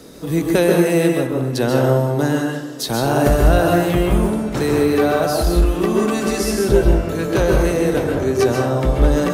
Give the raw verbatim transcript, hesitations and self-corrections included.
भिखरे बन जाऊं मैं, छाया यूं तेरा सुरूर जिस रंग कहे रंग जाऊं मैं।